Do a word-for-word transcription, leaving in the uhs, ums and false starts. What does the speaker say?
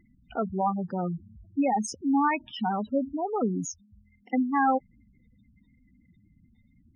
of long ago. Yes, my childhood memories. And how